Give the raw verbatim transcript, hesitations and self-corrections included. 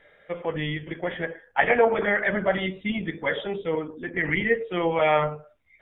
for the, for the question. I don't know whether everybody sees the question, so let me read it. So uh,